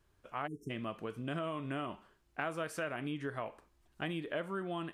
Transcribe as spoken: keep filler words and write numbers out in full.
I came up with. No, no. As I said, I need your help. I need everyone